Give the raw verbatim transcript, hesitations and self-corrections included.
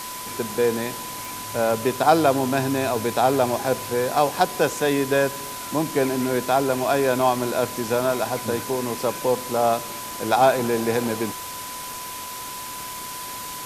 التبانة بيتعلموا مهنة أو بيتعلموا حرفة، أو حتى السيدات ممكن إنه يتعلموا أي نوع من الارتيزانال لحتى يكونوا سبورت للعائلة اللي هن بنت